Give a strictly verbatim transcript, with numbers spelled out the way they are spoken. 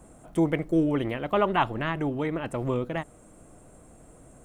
จูนเป็นกูอะไรเงี้ยแล้วก็ลองด่าหัวหน้าดูเว้ยมันอาจจะเวิร์กก็ได้